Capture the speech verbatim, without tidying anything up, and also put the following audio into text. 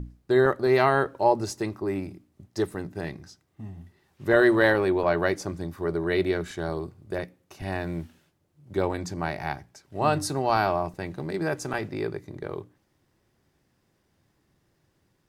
they're, they are all distinctly different things. Mm. Very rarely will I write something for the radio show that can go into my act. Once mm. in a while I'll think, oh, maybe that's an idea that can go.